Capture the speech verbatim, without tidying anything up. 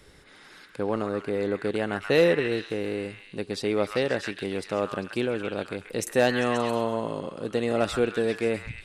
que bueno, de que lo querían hacer, de que, de que se iba a hacer, así que yo estaba tranquilo. Es verdad que este año he tenido la suerte de que